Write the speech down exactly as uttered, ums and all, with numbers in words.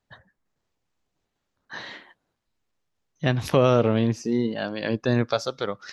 Ya no puedo dormir, sí, a mí, a mí también me pasa, pero